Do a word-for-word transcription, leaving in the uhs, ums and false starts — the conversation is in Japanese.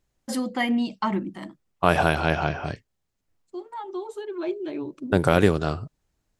状態にあるみたいな。はいはいはいはいはい。そんなんどうすればいいんだよ。なんかあれよな。